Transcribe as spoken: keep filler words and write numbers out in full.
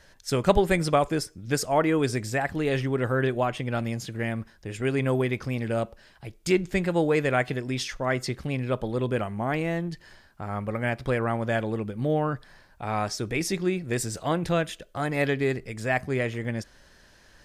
So a couple of things about this. This audio is exactly as you would have heard it watching it on the Instagram. There's really no way to clean it up. I did think of a way that I could at least try to clean it up a little bit on my end, um, but I'm going to have to play around with that a little bit more. Uh, so basically, this is untouched, unedited, exactly as you're going to